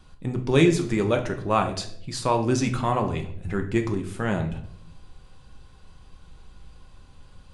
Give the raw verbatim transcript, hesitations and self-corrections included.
In the blaze of the electric light, he saw Lizzie Connolly and her giggly friend.